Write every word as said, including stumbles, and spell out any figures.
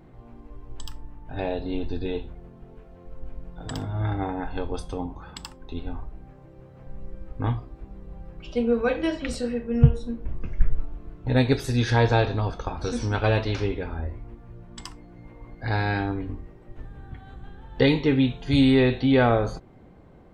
Äh, die, die, die. Ah, hier Rüstung. Die hier. Ne? Ich denke, wir wollten das nicht so viel benutzen. Ja, dann gibst du die Scheiße halt in Auftrag. Das ist mir relativ egal. Ähm. Denkt ihr, wie, wie dir